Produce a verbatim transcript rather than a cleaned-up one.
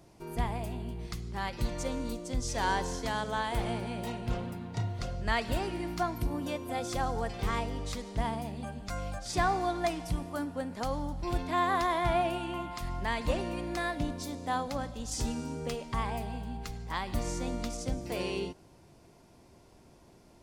在它一阵一阵洒下来，那夜雨仿佛也在笑我太痴呆，笑我泪珠滚滚头不抬。那夜雨哪里知道我的心悲哀，它一声一声飞。